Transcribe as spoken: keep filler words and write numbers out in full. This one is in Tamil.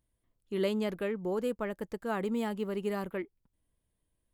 இளைஞர்கள் போதை பழக்கத்துக்கு அடிமையாகி வருகிறார்கள்.